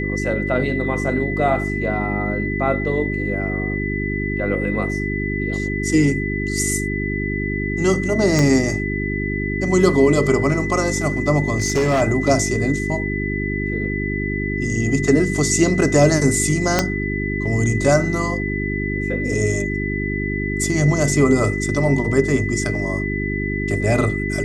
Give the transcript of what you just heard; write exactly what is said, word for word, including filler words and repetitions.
O sea, lo estás viendo más a Lucas y al Pato que a, que a los demás, digamos. Sí. No, no me... Es muy loco, boludo, pero poner un par de veces nos juntamos con Seba, Lucas y el elfo. Sí. Y, viste, el elfo siempre te habla encima, como gritando. ¿En serio? Eh, sí, es muy así, boludo. Se toma un copete y empieza como a querer